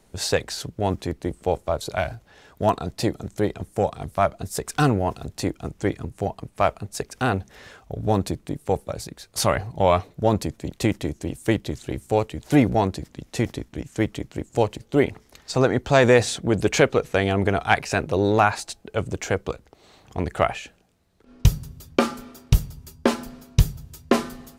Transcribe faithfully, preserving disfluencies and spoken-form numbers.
six, one, two, three, four, five, six, uh, one and two and three and four and five and six and one and two and three and four and five and six and or one, two, three, four, five, six, sorry, or one, two, three, two, two, three, three, two, three, four, two, three, one, two, three, two, two, three, three, two, three, four, two, three. So let me play this with the triplet thing, and I'm going to accent the last of the triplet on the crash.